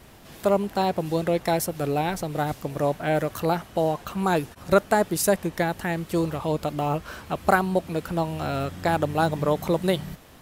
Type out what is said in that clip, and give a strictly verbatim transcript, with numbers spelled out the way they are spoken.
ตรมตายประมวลโดยการสัตว์ดอลลาร์สำหรับกำรบแอร์คลาปอขมายรัฐใต้พิเศษคือการไทม์จูนระโหตัดดอลปรามมุกในขนมการดำลากำรบครบนี่